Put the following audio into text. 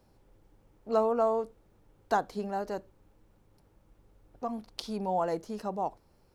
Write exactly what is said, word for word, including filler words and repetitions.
แล้วแล้วตัดทิ้งแล้วจะต้องคีโมอะไรที่เขาบอก